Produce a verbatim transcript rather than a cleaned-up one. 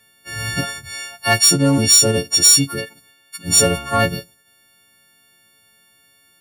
Accidentally set it to secret instead of private.